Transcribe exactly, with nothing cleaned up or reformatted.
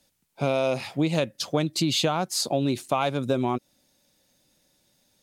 Uh, we had twenty shots, only five of them on